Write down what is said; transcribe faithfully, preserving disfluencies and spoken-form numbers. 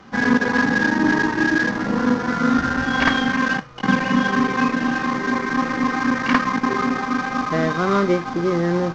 T'avais vraiment décidé de me